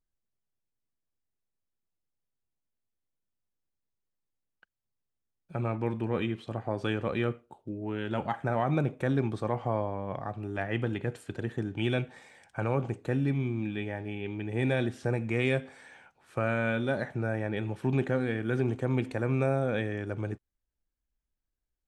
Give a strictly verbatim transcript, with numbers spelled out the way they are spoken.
انا برضو رايي بصراحه زي رايك، ولو احنا لو قعدنا نتكلم بصراحه عن اللعيبه اللي جت في تاريخ الميلان هنقعد نتكلم ل- يعني من هنا للسنه الجايه. فلا احنا يعني المفروض نك... لازم نكمل كلامنا آه، لما